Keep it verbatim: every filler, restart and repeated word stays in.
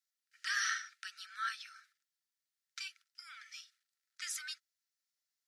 Да, понимаю. Ты умный. Ты заметил.